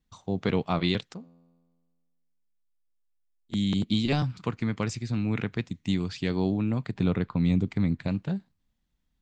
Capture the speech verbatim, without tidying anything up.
ojo, pero abierto. Y, y ya, porque me parece que son muy repetitivos. Y hago uno que te lo recomiendo, que me encanta,